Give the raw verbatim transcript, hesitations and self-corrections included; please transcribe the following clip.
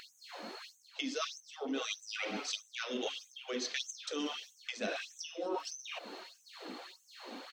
He's up four million. So got a little voice to him. He's at four.